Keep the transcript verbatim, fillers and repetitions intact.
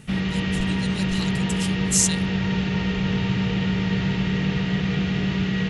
and put it in my pocket to keep it safe.